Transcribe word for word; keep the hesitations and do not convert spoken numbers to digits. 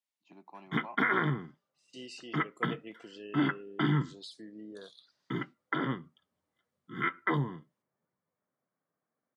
Tu le connais ou pas? Si, si, je le connais vu que j'ai, j'ai suivi... Euh...